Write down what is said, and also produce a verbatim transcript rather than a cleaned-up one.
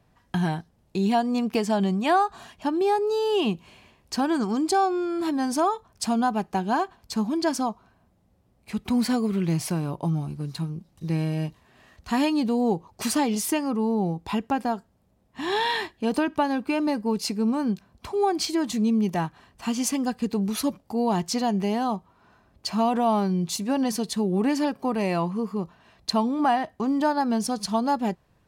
아, 이현님께서는요, 현미 언니, 저는 운전하면서 전화 받다가 저 혼자서 교통사고를 냈어요. 어머, 이건 좀, 네. 다행히도 구사일생으로 발바닥 여덟 반을 꿰매고 지금은 통원 치료 중입니다. 다시 생각해도 무섭고 아찔한데요. 저런, 주변에서 저 오래 살 거래요. 흐흐. 정말 운전하면서 전화 받,